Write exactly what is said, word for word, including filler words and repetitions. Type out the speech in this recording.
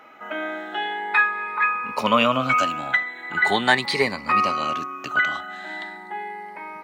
この世の中にもこんなに綺麗な涙があるってこと